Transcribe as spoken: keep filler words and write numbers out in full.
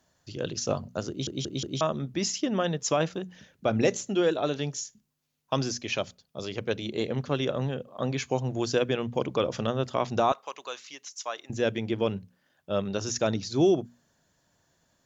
ich ehrlich sagen. Also ich, ich, ich, ich habe ein bisschen meine Zweifel. Beim letzten Duell allerdings haben sie es geschafft. Also ich habe ja die E M-Quali ange, angesprochen, wo Serbien und Portugal aufeinander trafen. Da hat Portugal vier zu zwei in Serbien gewonnen. Ähm, das ist gar nicht so